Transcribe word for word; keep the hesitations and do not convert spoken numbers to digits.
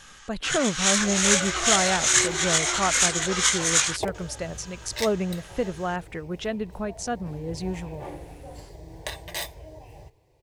By Jove, how have they made you cry out, said Joe, caught by the ridicule of the circumstance and exploding in a fit of laughter, which ended quite suddenly, as usual.